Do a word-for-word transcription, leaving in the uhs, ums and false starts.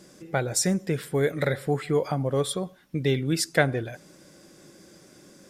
Palacete fue refugio amoroso de Luis Candelas.